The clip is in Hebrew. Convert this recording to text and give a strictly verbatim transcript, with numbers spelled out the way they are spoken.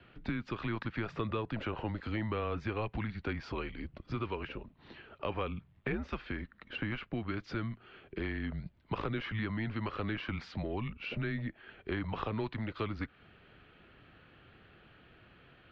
צריך להיות לפי הסטנדרטים שאנחנו מכירים בזירה הפוליטית הישראלית, זה דבר ראשון. אבל אין ספק שיש פה בעצם אה, מחנה של ימין ומחנה של שמאל, שני אה, מחנות אם נקרא לזה